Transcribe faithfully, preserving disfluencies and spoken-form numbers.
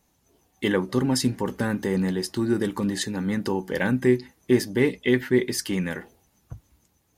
El autor más importante en el estudio del condicionamiento operante es B. F. Skinner.